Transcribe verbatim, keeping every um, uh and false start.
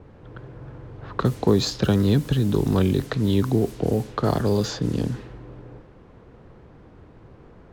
в какой стране придумали книгу о карлсоне